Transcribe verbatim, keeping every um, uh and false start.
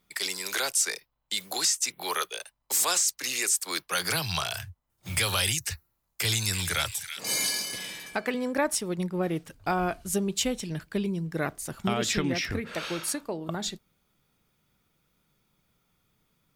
калининградцы и гости города. Вас приветствует программа «Говорит Калининград». А Калининград сегодня говорит о замечательных калининградцах. Мы а решили открыть такой цикл в нашей